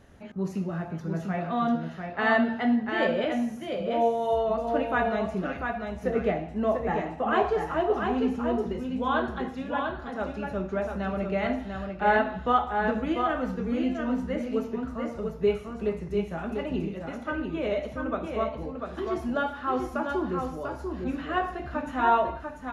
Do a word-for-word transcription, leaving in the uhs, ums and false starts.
We'll see what happens when we'll I try it on. Um, and this, um, and this was twenty-five ninety-nine. So again, not so bad. Again, but I just, I was, I just, I was this really one. I do like to cut out detailed dress now and again. Now and again. Um, but um, the reason but I was the really drawn to this was because of this glitter detail. I'm telling you, at this time of year, it's all about sparkle. I just love how subtle this was. You have the cutout.